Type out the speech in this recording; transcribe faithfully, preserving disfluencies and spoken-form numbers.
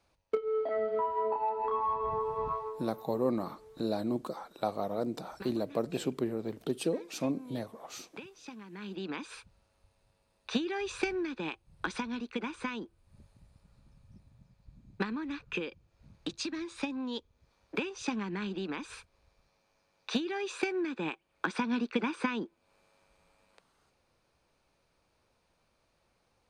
La corona, la nuca, la garganta y la parte superior del pecho son negros.